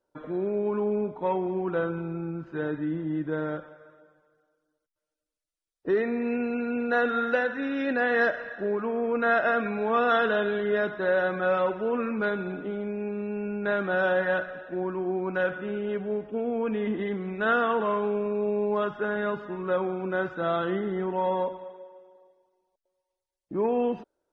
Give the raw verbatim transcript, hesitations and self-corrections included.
قولوا قولا سديدا إن الذين يأكلون أموال اليتامى ظلما إنما يأكلون في بطونهم نارا وسيصلون سعيرا.